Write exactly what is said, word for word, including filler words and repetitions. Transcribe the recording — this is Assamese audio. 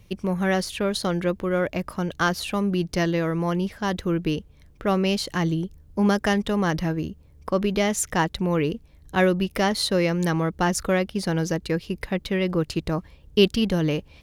মহাৰাষ্ট্ৰৰ চন্দ্ৰপুৰৰ এখন আশ্ৰম বিদ্যালয়ৰ মনীষা ধুৰবে, প্ৰমেশ আলী, উমাকান্ত মাধাৱী, কবিদাস কাটমোড়ে আৰু বিকাশ সোয়ম নামৰ পাঁচগৰাকী জনজাতীয় শিক্ষাৰ্থীৰে গঠিত এটি দলে